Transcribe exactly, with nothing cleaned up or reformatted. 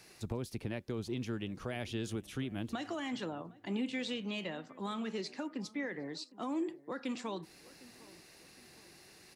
Supposed to connect those injured in crashes with treatment. Michelangelo, a New Jersey native, along with his co-conspirators, owned or controlled